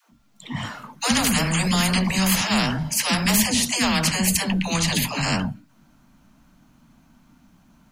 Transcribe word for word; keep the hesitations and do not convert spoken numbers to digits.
One of them reminded me of her, so I messaged the artist and bought it for her.